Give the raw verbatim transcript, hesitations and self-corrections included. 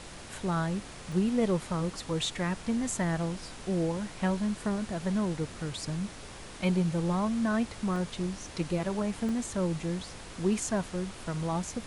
flight, we little folks were strapped in the saddles or held in front of an older person, and in the long night marches to get away from the soldiers, we suffered from loss of